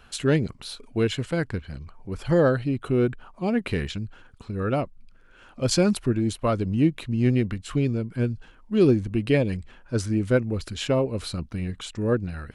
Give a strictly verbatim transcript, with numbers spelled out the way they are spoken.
Stringham's, which affected him. With her, he could, on occasion, clear it up. A sense produced by the mute communion between them, and really the beginning, as the event was to show, of something extraordinary.